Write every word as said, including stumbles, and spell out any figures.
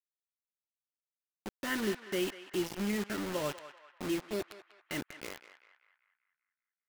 The family seat is Newham Lodge, near Hawke's Empire.